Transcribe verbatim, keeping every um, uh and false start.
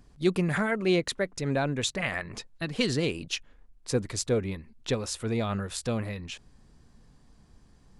You can hardly expect him to understand, at his age, said the custodian, jealous for the honor of Stonehenge.